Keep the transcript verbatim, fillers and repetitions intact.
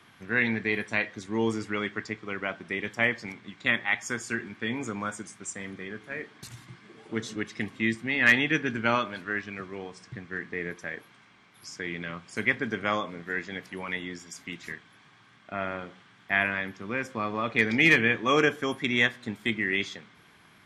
converting the data type, because rules is really particular about the data types, and you can't access certain things unless it's the same data type, which which confused me. And I needed the development version of rules to convert data type, just so you know. So get the development version if you want to use this feature. Uh, add an item to a list, blah, blah. Okay, the meat of it, load a fill P D F configuration.